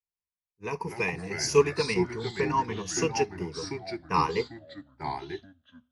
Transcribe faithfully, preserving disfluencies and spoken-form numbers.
L'acufene è solitamente un fenomeno soggettivo, tale